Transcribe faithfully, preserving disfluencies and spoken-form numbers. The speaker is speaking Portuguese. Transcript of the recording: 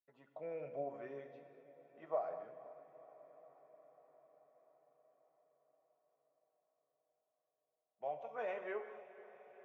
de combo verde e vai, viu. Bom também, viu.